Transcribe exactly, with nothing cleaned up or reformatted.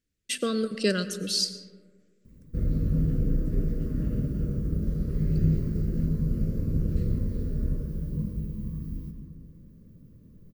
Düşmanlık yaratmış.